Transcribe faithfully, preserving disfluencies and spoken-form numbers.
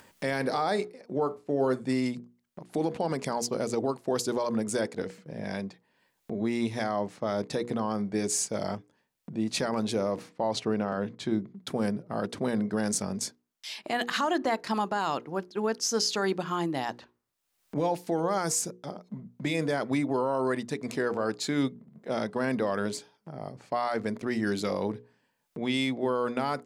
And I work for the Full Employment Council as a workforce development executive. And we have uh, taken on this uh, the challenge of fostering our two twin our twin grandsons. And how did that come about? What what's the story behind that? Well, for us, uh, being that we were already taking care of our two uh, granddaughters, uh, five and three years old, we were not